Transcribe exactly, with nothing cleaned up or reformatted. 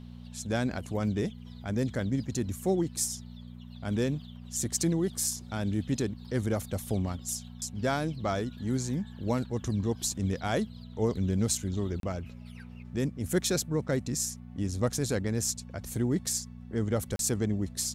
It's done at one day, and then can be repeated four weeks, and then sixteen weeks, and repeated every after four months. It's done by using one or two drops in the eye or in the nostrils of the bird. Then infectious bronchitis is vaccinated against at three weeks, every after seven weeks.